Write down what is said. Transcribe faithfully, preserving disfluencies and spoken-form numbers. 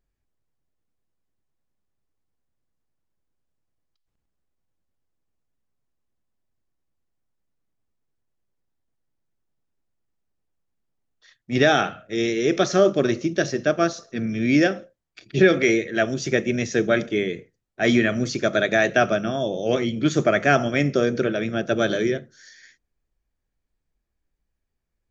Mirá, eh, he pasado por distintas etapas en mi vida. Creo que la música tiene eso igual que hay una música para cada etapa, ¿no? O incluso para cada momento dentro de la misma etapa de la vida.